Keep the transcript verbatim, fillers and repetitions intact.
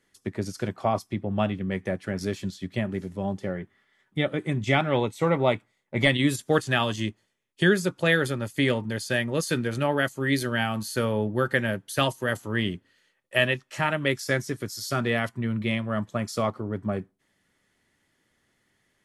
because it's going to cost people money to make that transition. So you can't leave it voluntary. You know, in general, it's sort of like, again, use a sports analogy. Here's the players on the field, and they're saying, listen, there's no referees around, so we're going to self-referee. And it kind of makes sense if it's a Sunday afternoon game where I'm playing soccer with my